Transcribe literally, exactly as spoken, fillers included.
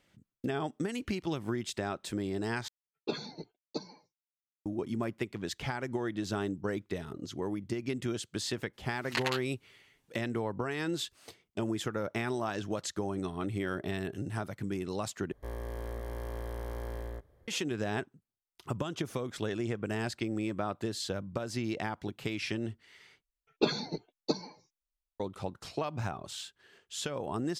Now, many people have reached out to me and asked what you might think of as category design breakdowns, where we dig into a specific category and or brands, and we sort of analyze what's going on here and, and how that can be illustrative. In addition to that, a bunch of folks lately have been asking me about this uh, buzzy application called Clubhouse. So on this